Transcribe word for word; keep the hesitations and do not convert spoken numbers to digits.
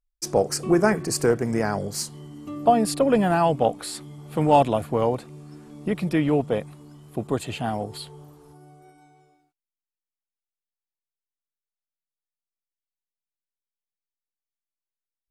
box without disturbing the owls. By installing an owl box from Wildlife World, you can do your bit for British owls.